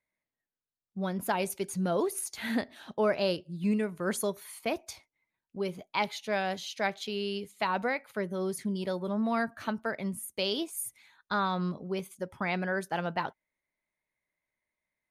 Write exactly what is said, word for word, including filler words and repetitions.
one size fits most or a universal fit with extra stretchy fabric for those who need a little more comfort and space um, with the parameters that I'm about.